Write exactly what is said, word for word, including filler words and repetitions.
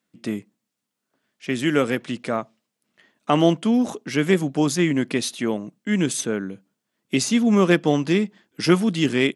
Jésus leur répliqua, « À mon tour, je vais vous poser une question, une seule, et si vous me répondez, je vous dirai